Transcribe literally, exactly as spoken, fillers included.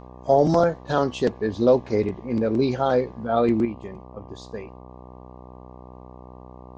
Palmer Township is located in the Lehigh Valley region of the state.